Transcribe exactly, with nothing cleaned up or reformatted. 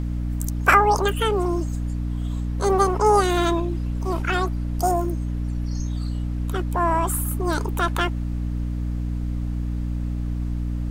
Pauwi na kami. And then iyan, yung R T. Tapos, niya itatap